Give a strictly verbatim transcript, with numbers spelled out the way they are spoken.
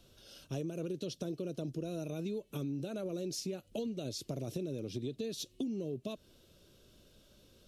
Aimar Bretos tanca una temporada de ràdio amb Dana València, Ondes per la cena de los idiotes, un nou pub.